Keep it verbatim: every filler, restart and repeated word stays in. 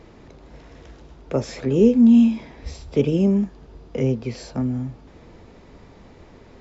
последний стрим эдисона